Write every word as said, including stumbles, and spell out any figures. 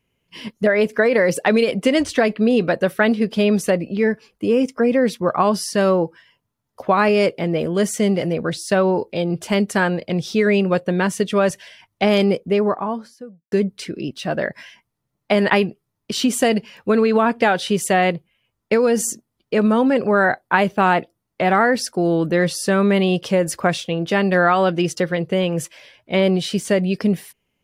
They're eighth graders. I mean, it didn't strike me, but the friend who came said, "You're the eighth graders were all so quiet and they listened and they were so intent on and hearing what the message was. And they were all so good to each other." And I, she said, when we walked out, she said, it was a moment where I thought, at our school, there's so many kids questioning gender, all of these different things. And she said, you can